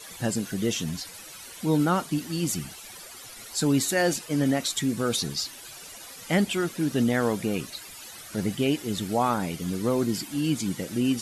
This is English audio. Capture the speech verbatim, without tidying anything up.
peasant traditions, will not be easy. So he says in the next two verses, "Enter through the narrow gate, for the gate is wide and the road is easy that leads